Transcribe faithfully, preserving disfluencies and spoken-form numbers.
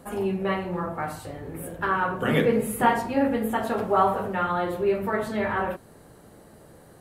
You many more questions. Um, Bring you've it. Been such, you have been such a wealth of knowledge. We unfortunately are out of